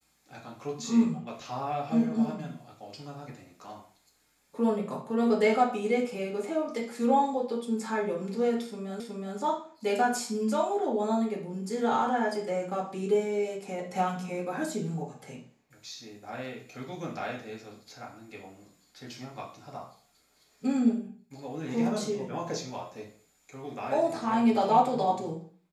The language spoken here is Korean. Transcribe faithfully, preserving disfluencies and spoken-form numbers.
약간 그렇지. 음. 뭔가 다 하려고 음, 음. 하면 약간 어중간하게 되니까. 그러니까 그러니까 내가 미래 계획을 세울 때 그런 것도 좀 잘 염두에 두면, 두면서 내가 진정으로 원하는 게 뭔지를 알아야지 내가 미래에 게, 대한 계획을 할 수 있는 것 같아. 역시 나의 결국은 나에 대해서 잘 아는 게 뭔가 제일 중요한 것 같긴 하다. 음 뭔가 오늘 얘기하면서 더 그렇지. 명확해진 것 같아. 결국 나에 어 대해서 잘 다행이다. 나도 모르고 나도